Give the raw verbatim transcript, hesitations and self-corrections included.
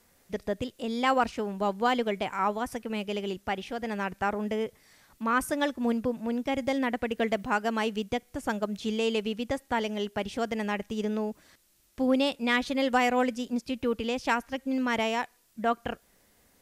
നേതൃത്വത്തിൽ എല്ലാ വർഷവും വവ്വാലുകളുടെ ആവാസ മേഖലകളിൽ പരിശോധന നടത്താറുണ്ട്. മാസങ്ങൾക്ക് മുൻപും മുൻകരുതൽ നടപടികളുടെ ഭാഗമായി വിദഗ്ധ സംഘം ജില്ലയിലെ വിവിധ സ്ഥലങ്ങളിൽ പരിശോധന നടത്തിയിരുന്നു. പൂനെ നാഷണൽ വൈറോളജി ഇൻസ്റ്റിറ്റ്യൂട്ടിലെ ശാസ്ത്രജ്ഞന്മാരായ ഡോക്ടർ